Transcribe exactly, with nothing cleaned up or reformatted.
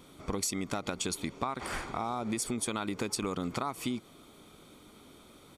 proximitatea acestui parc, a disfuncționalităților în trafic,